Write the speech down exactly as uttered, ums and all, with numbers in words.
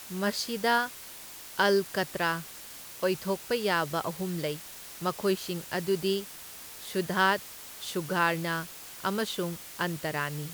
ꯃꯁꯤꯗ ꯑꯜꯀꯥꯇꯔꯥ ꯑꯣꯏꯊꯣꯛꯄ ꯌꯥꯕ ꯑꯍꯨꯝ ꯂꯩ, ꯃꯈꯣꯏꯁꯤꯡ ꯑꯗꯨꯗꯤ ꯁꯨꯗꯙ, ꯁꯨꯒꯥꯔꯅ ꯑꯃꯁꯨꯡ ꯑꯟꯇꯔꯥꯅꯤ꯫